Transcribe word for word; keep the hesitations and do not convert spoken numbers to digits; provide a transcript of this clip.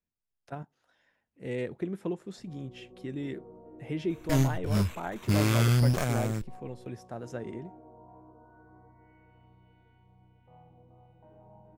tá. Eh, o que ele me falou foi o seguinte, que ele rejeitou a maior parte das aulas particulares que foram solicitadas a ele.